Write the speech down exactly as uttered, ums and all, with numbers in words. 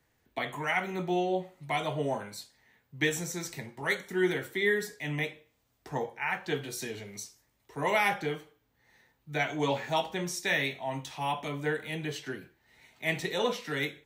By grabbing the bull by the horns, businesses can break through their fears and make proactive decisions, proactive, that will help them stay on top of their industry. And to illustrate